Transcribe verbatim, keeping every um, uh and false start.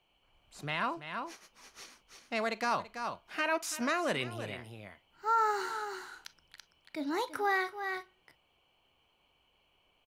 Smell? Smell? Hey, where'd it go? Where'd it go? I don't smell it in here. in here. Good night, Quack. Quack.